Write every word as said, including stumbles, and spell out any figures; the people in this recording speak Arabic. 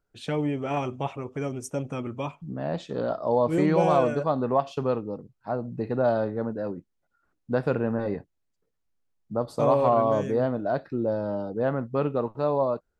شوي بقى على البحر وكده ونستمتع بالبحر. ماشي. هو في ويوم يوم بقى. هوديكوا عند الوحش برجر، حد كده جامد قوي، ده في الرماية. ده اه بصراحة الرماية. بيعمل أكل، بيعمل برجر وكده.